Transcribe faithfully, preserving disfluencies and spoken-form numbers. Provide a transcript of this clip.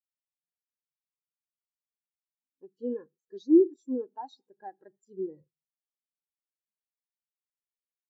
Афина, скажи мне, почему Наташа такая противная?